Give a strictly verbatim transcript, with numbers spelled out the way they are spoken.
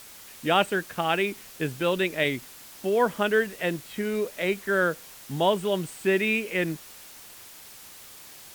Yasser Qadi is building a four hundred two acre Muslim city in